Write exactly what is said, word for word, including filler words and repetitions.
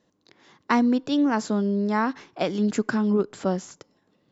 I'm meeting Lasonya at Lim Chu Kang Road first